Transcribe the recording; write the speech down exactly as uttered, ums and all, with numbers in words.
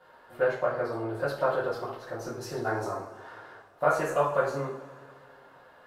Flash-Speicher, sondern eine Festplatte, das macht das Ganze ein bisschen langsam. Was jetzt auch bei diesem